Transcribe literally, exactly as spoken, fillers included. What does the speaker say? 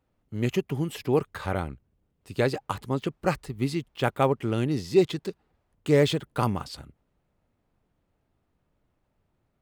مےٚ چھ تہنٛد سٹور کھران تکیاز اتھ منٛز چھ پرٛٮ۪تھ وز چیک آوٹ لٲنہٕ زیچھِ تہٕ کیشر کم آسان۔